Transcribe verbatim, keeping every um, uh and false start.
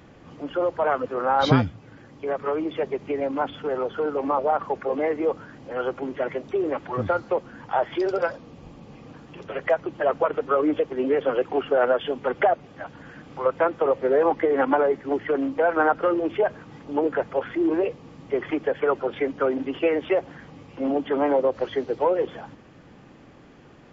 un solo parámetro, nada sí. más, que la provincia que tiene más los sueldos más bajos promedio en la República Argentina. Por lo tanto, haciendo la per cápita la cuarta provincia que le ingresa recursos de la nación per cápita. Por lo tanto, lo que vemos que hay una mala distribución interna en la provincia, nunca es posible que exista cero por ciento de indigencia, ni mucho menos dos por ciento de pobreza.